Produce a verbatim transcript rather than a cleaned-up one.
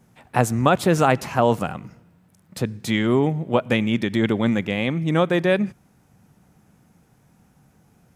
As much as I tell them to do what they need to do to win the game, you know what they did?